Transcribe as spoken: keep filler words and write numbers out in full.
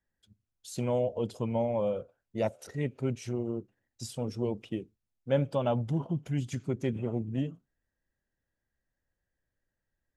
Sinon, autrement, euh, il y a très peu de jeux qui sont joués au pied. Même tu en as beaucoup plus du côté du rugby.